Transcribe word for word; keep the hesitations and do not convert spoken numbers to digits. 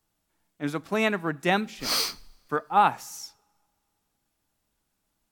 It was a plan of redemption for us.